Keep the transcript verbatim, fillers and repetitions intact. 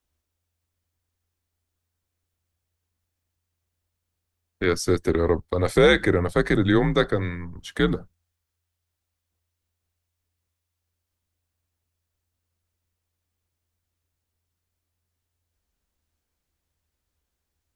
يا ساتر يا رب، انا فاكر انا فاكر اليوم ده كان مشكلة.